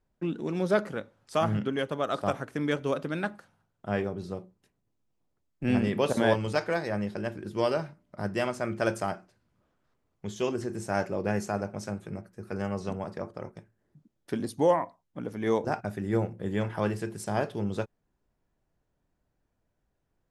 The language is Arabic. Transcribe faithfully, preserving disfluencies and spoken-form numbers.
والمذاكرة، صح؟ امم. دول يعتبر اكتر صح. حاجتين بياخدوا وقت منك. ايوه بالظبط. يعني امم بص، هو تمام. المذاكرة يعني خلينا في الأسبوع ده هديها مثلا ثلاث ساعات، والشغل ست ساعات، لو ده هيساعدك مثلا في إنك تخليني أنظم وقتي أكتر وكده. في الاسبوع ولا في اليوم؟ لأ، في اليوم، اليوم حوالي ست ساعات، والمذاكرة